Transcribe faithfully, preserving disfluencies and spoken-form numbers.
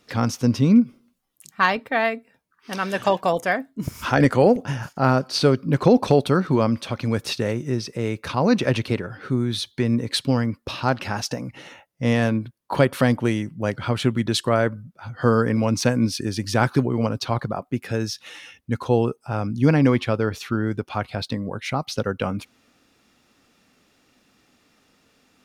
Constantine. Hi, Craig. And I'm Nicole Coulter. Hi, Nicole. Uh, so Nicole Coulter, who I'm talking with today, is a college educator who's been exploring podcasting. And quite frankly, like, how should we describe her in one sentence is exactly what we want to talk about, because Nicole, um, you and I know each other through the podcasting workshops that are done